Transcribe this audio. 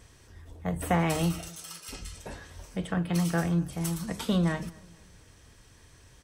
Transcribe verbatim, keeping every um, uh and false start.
Let's say, which one can I go into? A keynote.